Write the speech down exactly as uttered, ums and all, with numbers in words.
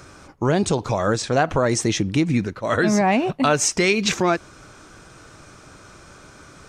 rental cars. For that price, they should give you the cars. Right. A stage front